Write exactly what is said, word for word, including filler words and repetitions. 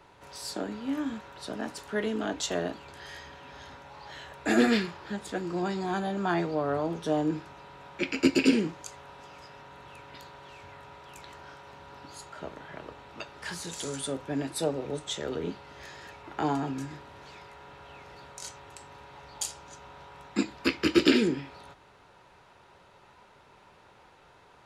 So yeah, so that's pretty much it. That's been going on in my world, and let's cover her a little bit because the door's open. It's a little chilly. Um,